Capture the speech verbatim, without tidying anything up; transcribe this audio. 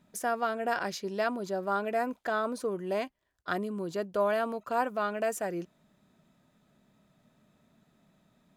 बोसा वांगडा आशिल्ल्या म्हज्या वांगड्यान काम सोडलें आनी म्हज्या दोळ्यांमुखार वांगडा सारिल्ल्या